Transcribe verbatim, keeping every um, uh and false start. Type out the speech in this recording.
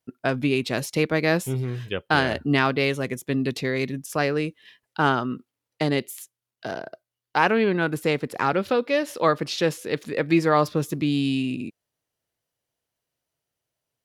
a V H S tape, I guess. Mm-hmm. Yep. Uh, yeah. Nowadays, like it's been deteriorated slightly. Um, and it's, uh, I don't even know to say if it's out of focus or if it's just, if, if these are all supposed to be